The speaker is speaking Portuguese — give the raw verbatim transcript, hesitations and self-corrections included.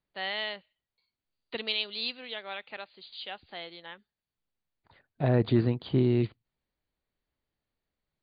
Até terminei o livro e agora quero assistir a série, né? É, dizem que